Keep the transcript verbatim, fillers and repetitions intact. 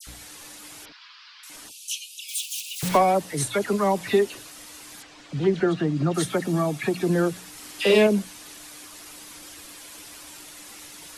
Five, a second round pick. I believe there's another second round pick in there. And